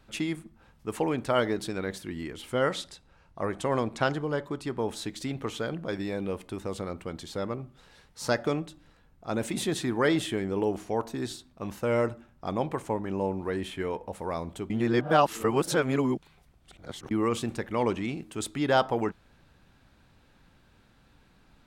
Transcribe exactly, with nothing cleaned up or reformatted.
achieve the following targets in the next three years. First, a return on tangible equity above sixteen percent by the end of two thousand twenty-seven. Second, an efficiency ratio in the low forties. And third, a non-performing loan ratio of around two billion euros in technology to speed up our